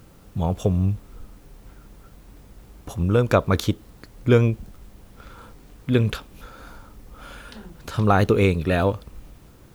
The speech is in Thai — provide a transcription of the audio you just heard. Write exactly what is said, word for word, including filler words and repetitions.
หมอผมผมเริ่มกลับมาคิดเรื่องเรื่องทำร้ายตัวเองอีกแล้ว